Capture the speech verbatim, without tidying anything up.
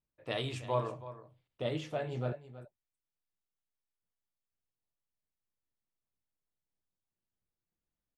تعيش بره. تعيش في انهي بلد؟